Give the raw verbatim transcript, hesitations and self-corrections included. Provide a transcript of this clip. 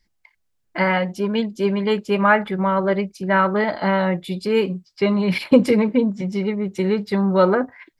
E, Cemil, Cemile, Cemal, Cumaları, Cilalı, e, Cüce, Ceni, Cenifin, Cicili, Bicili, Cumbalı.